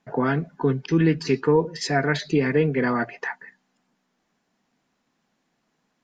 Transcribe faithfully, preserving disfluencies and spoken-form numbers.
Eguneroko Kontuletxeko sarraskiaren grabaketak.